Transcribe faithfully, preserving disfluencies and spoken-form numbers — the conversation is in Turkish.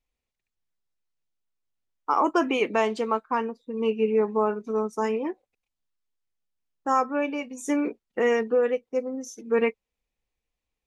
Ha, o da bir bence makarna türüne giriyor bu arada lazanya. Daha böyle bizim e, böreklerimiz, börek